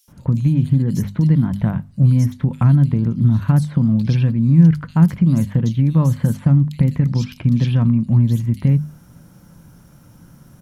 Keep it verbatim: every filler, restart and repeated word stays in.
Oko dvije hiljade studenata u mjestu Annandale na Hudsonu u državi New York aktivno je sarađivao sa Sankt Peterburškim državnim univerzitetom